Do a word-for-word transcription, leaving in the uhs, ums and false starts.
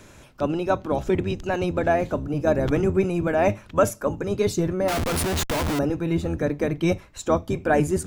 company का profit भी इतना नहीं बढ़ा है, कंपनी का रेवेन्यू भी नहीं बढ़ा है, बस कंपनी के शेयर में यहाँ पर से स्टॉक मैनिपुलेशन कर करके स्टॉक की प्राइसेस